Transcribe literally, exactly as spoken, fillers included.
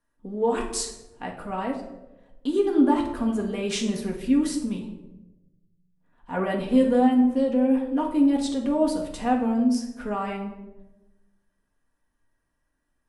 "What?" I cried. "Even that consolation is refused me." I ran hither and thither, knocking at the doors of taverns, crying,